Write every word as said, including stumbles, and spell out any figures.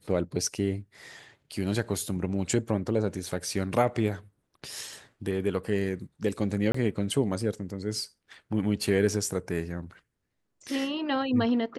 actual, pues que, que uno se acostumbró mucho de pronto a la satisfacción rápida de, de lo que, del contenido que consuma, ¿cierto? Entonces, muy, muy chévere esa estrategia, hombre. Sí, no, imagínate